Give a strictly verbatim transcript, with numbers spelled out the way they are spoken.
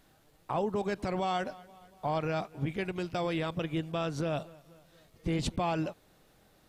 out हो गए तरवाड़ और विकेट मिलता हुआ यहाँ पर गेंदबाज तेजपाल